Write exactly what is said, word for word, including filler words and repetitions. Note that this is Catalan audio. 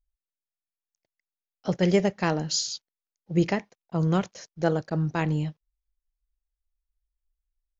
El taller de Cales, ubicat al nord de la Campània.